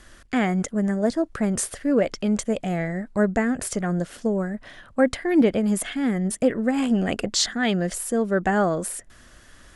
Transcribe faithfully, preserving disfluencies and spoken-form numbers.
And when the little prince threw it into the air, or bounced it on the floor, or turned it in his hands, it rang like a chime of silver bells.